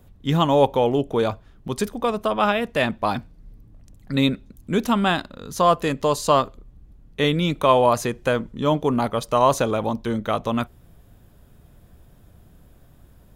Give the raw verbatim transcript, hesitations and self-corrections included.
ihan ok lukuja. Mutta sitten kun katsotaan vähän eteenpäin, niin nythän me saatiin tuossa ei niin kauan sitten jonkunnäköistä aselevon tynkää tuonne